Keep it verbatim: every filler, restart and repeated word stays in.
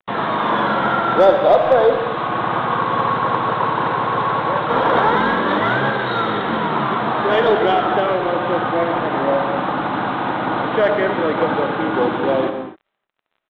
Revs up base. Idle drops down and then starts running from the left. Check in until he comes up two goes slow.